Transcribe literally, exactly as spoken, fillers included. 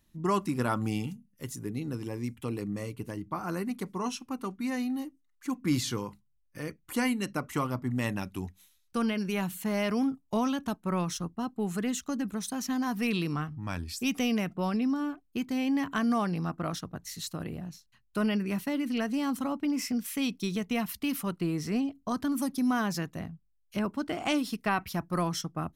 πρώτη γραμμή, έτσι δεν είναι, δηλαδή οι Πτολεμαίοι και τα λοιπά, αλλά είναι και πρόσωπα τα οποία είναι πιο πίσω. Ε, ποια είναι τα πιο αγαπημένα του? Τον ενδιαφέρουν όλα τα πρόσωπα που βρίσκονται μπροστά σε ένα δίλημμα. Μάλιστα. Είτε είναι επώνυμα, είτε είναι ανώνυμα πρόσωπα της ιστορίας. Τον ενδιαφέρει δηλαδή η ανθρώπινη συνθήκη, γιατί αυτή φωτίζει όταν δοκιμάζεται. Ε, οπότε έχει κάποια πρόσωπα